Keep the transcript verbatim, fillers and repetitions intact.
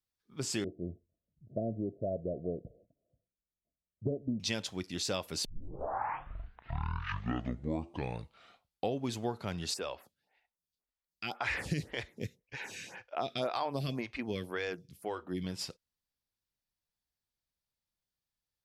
But seriously, find you a tribe that works. Don't be gentle with yourself. As you gotta work on. Always work on yourself. I, I, I don't know how many people have read the Four Agreements.